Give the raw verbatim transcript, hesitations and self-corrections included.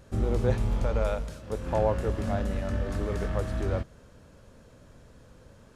A little bit, but uh, with Paul Walker behind me, um, it was a little bit hard to do that.